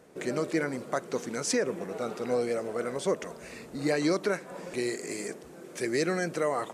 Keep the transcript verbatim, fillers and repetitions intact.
que no tienen impacto financiero, por lo tanto no debiéramos ver a nosotros. Y hay otras que eh, se vieron en trabajo